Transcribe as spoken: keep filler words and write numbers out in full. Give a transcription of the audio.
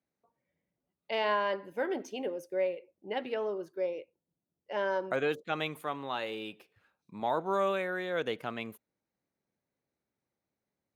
And the Vermentina was great. Nebbiolo was great. Um, Are those coming from, like, Marlboro area? Or are they coming